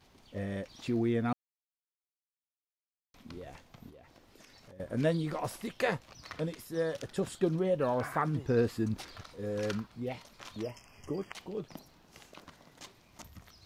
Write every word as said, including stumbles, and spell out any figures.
uh, chewy and out. Yeah, yeah. Uh, and then you got a sticker, and it's uh, a Tusken Raider or a fan person. Um, yeah, yeah. Good, good.